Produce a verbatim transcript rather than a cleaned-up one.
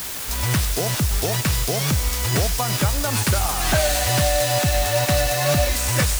Op, op, op, op aan Gangnam Style. Hey, sexy